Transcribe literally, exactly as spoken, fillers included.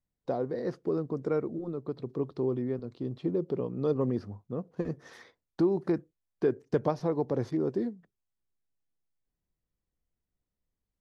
Tal vez puedo encontrar uno que otro producto boliviano aquí en Chile, pero no es lo mismo, ¿no? ¿Tú qué te, te pasa algo parecido a ti?